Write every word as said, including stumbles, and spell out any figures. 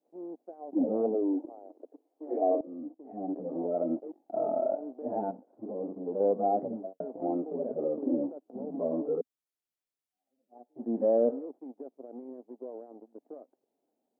early two thousand ten to eleven, uh, it had those in the lower back and ones that had you know, bones that to be there. You'll see just what I mean as we go around the truck.